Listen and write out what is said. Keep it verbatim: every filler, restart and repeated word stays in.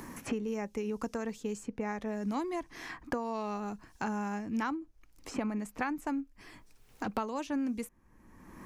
лет, и у которых есть си пи ар-номер, то э, нам, всем иностранцам, положен без